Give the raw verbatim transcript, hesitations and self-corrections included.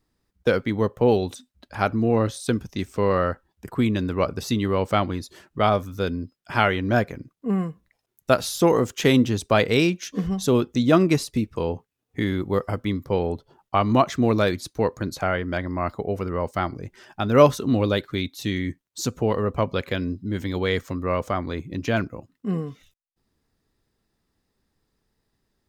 that would be were polled had more sympathy for the Queen and the the senior royal families rather than Harry and Meghan. Mm. That sort of changes by age. Mm-hmm. So the youngest people who were have been polled are much more likely to support Prince Harry and Meghan Markle over the royal family. And they're also more likely to support a Republican moving away from the royal family in general. Mm.